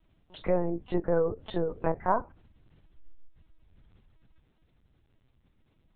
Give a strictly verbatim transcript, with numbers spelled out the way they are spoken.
going to go to Mecca.